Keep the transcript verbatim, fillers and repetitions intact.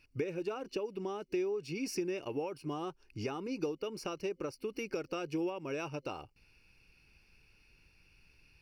બે હજાર ચૌદમાં તેઓ ઝી સિને એવોર્ડ્સમાં યામી ગૌતમ સાથે પ્રસ્તુતિ કરતા જોવા મળ્યા હતા.